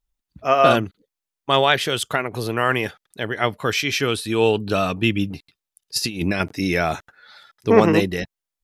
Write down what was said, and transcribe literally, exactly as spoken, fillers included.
Um, um, my wife shows Chronicles of Narnia. Every, of course, she shows the old uh, B B C, not the uh, the mm-hmm. one they did.